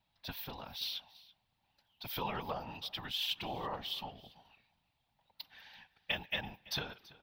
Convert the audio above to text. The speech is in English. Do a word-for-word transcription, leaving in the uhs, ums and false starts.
to fill us, to fill our lungs, to restore our soul, and, and to